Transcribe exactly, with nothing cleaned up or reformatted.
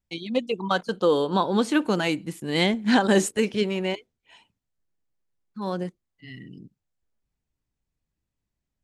夢っていうか、まあちょっと、まあ面白くないですね。話的にね。そうですね。